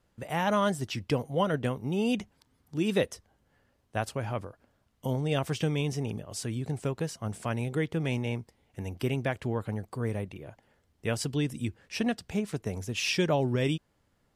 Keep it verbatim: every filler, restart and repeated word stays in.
The add-ons that you don't want or don't need, leave it. That's why Hover only offers domains and emails, so you can focus on finding a great domain name and then getting back to work on your great idea. They also believe that you shouldn't have to pay for things that should already